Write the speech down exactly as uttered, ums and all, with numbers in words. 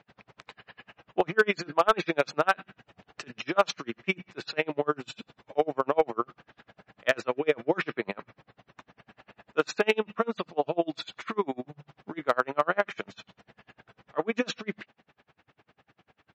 Well, here he's admonishing us not to just repeat the same words over and over as a way of worshiping him. The same principle holds true regarding our actions. Are we just repeating